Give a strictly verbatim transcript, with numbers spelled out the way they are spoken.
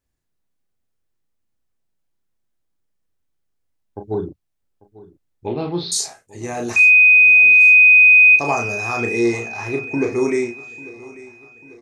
قول. والله بص، هي اللي طبعا انا هعمل ايه، هجيب كل حلولي